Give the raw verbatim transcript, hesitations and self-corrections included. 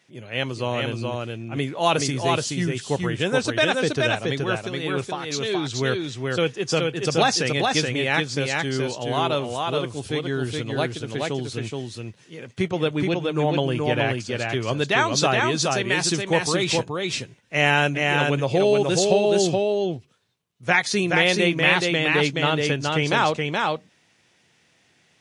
You know, Amazon, Amazon, and, and I mean, Odyssey is a huge corporation. And there's a benefit, there's a benefit to that. I mean, we're affiliated with Fox News, where so it's a it's a blessing. It gives me access to a lot of political figures and elected officials and people that we wouldn't normally get access to. On the downside is it's a massive corporation, and when the whole this whole this whole vaccine mandate, mask mandate nonsense came out.